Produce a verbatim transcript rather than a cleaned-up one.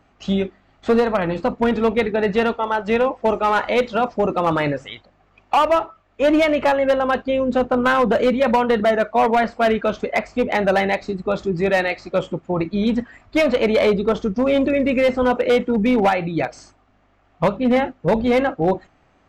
थियो सोधेर पठाइदिनुस् त पोइन्ट लोकेट गरे zero, zero, four, eight र four, minus eight अब एरिया निकाल्ने बेलामा के हुन्छ त now the area bounded by the curve y square equals to x cube and the line x equals to zero end x equals to four is के हुन्छ area is equals to two into integration of a to b y dx हो कि हैन हो कि हैन हो